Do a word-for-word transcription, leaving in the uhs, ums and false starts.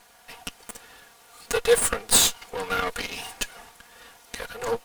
The difference will now be to get an open